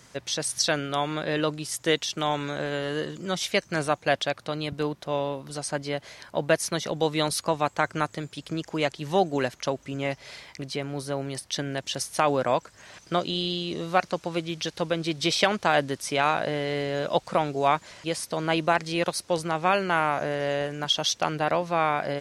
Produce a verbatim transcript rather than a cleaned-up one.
przestrzenną, logistyczną, no świetne zaplecze. Kto nie był, to w zasadzie obecność obowiązkowa tak na tym pikniku, jak i w ogóle w Chałpinie, gdzie muzeum jest czynne przez cały rok. No i warto powiedzieć, że to będzie dziesiąta edycja yy, okrągła. Jest to najbardziej rozpoznawalna yy, nasza sztandarowa